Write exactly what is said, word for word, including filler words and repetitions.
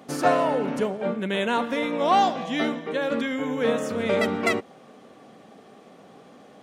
So don't mean nothing, all you gotta do is swing.